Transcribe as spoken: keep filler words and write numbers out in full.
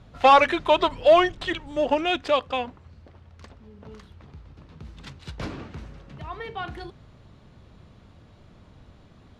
Farkı kodum on kill muhuna çakam. Ya ama hep arkalı.